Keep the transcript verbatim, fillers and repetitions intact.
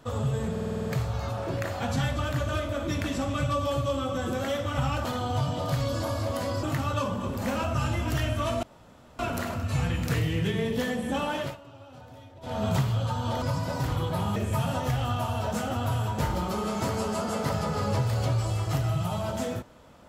अच्छा एक बार बताओ, इकतीस दिसंबर को कौन कौन आता है? जरा एक बार हाथ उठा लो, जरा ताली बजाए तो। अरे तेरे जैसा